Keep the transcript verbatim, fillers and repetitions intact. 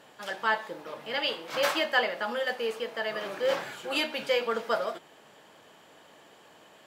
நாங்கள் பார்க்கின்றோம். எனவே தேசிய தலைவர் தமிழீழ தேசிய தலைவருக்கு உயிர் பிச்சை கொடுப்பதோ